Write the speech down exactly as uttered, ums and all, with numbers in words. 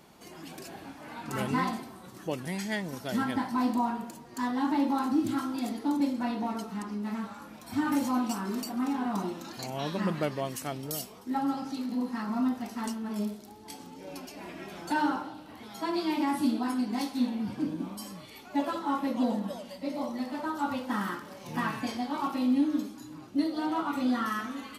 เหมือนป่นแห้งๆใส่เห็ดทำจากใบบอนอ่าแล้วใบบอนที่ทำเนี่ยจะต้องเป็นใบบอนคั้นนะคะถ้าใบบอนหวานจะไม่อร่อยอ๋อต้องเป็นใบบอนคั้นด้วยลองลองชิมดูค่ะว่ามันจะคั้นไหมก็ก็นี่ไงคะสี่วันหนึ่งได้กินก็ต้องเอาไปบ่มไปบ่มแล้วก็ต้องเอาไปตากตากเสร็จแล้วก็เอาไปนึ่งนึ่งแล้วก็เอาไปล้าง